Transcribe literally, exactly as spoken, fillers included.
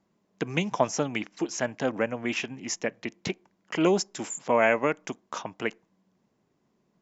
The main concern with food center renovation is that they take close to forever to complete.